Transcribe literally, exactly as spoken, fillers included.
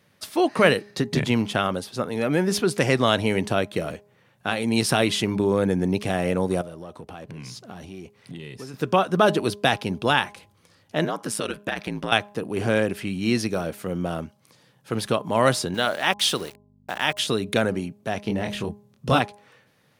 Full credit to, to yeah. Jim Chalmers for something. I mean, this was the headline here in Tokyo, uh, in the Asahi Shimbun and the Nikkei and all the other local papers mm. uh, here. Yes. Was that the, bu- the budget was back in black, and not the sort of back in black that we heard a few years ago from um, from Scott Morrison. No, actually, actually going to be back in actual black.